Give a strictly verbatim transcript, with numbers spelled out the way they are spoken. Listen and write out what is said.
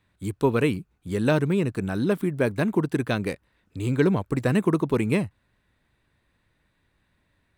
இப்போ வரை எல்லாருமே எனக்கு நல்ல ஃபீட்பேக் தான் கொடுத்திருக்காங்க, நீங்களும் அப்படி தானே கொடுக்கப் போறீங்க?